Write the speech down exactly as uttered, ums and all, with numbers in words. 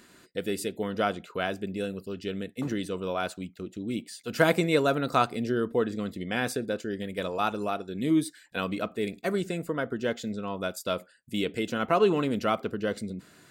if they sit Goran Dragic, who has been dealing with legitimate injuries over the last week to two weeks. So tracking the eleven o'clock injury report is going to be massive. That's where you're going to get a lot, a lot of the news, and I'll be updating everything for my projections and all that stuff via Patreon. I probably won't even drop the projections